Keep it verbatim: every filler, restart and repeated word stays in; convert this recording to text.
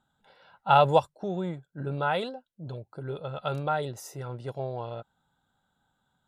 à avoir couru le mile. Donc le, un mile, c'est environ euh,